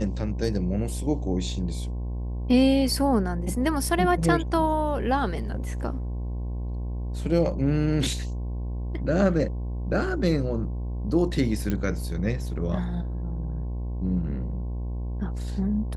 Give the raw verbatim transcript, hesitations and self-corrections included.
ン単体でものすごく美味しいんですよ。えー、そうなんですね。でもそれはちゃんとラーメンなんですか？それは、うーん、ラーメン、ラーメンをどう定義するかですよね、それは。あーうん。あ、本当